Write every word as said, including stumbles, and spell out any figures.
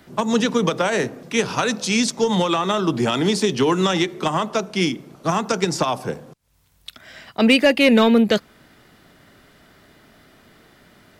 अब मुझे कोई बताए कि हर चीज को मौलाना लुधियानवी से जोड़ना ये कहां तक की कहां तक इंसाफ है। अमेरिका के नौ मुंतख